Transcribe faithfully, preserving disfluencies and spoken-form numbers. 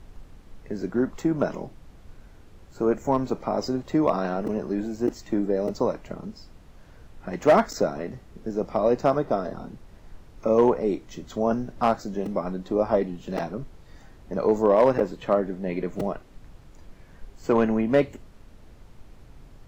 is a group two metal, so it forms a positive two ion when it loses its two valence electrons. Hydroxide is a polyatomic ion, O H. It's one oxygen bonded to a hydrogen atom, and overall it has a charge of negative one. So when we make